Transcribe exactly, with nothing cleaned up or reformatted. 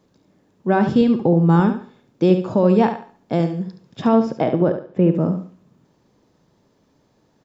Rahim Omar Tay Koh Yat and Charles Edward Faber